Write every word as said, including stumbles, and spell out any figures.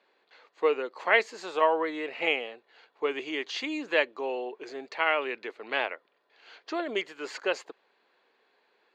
For the crisis is already at hand. Whether he achieves that goal is entirely a different matter. Joining me to discuss the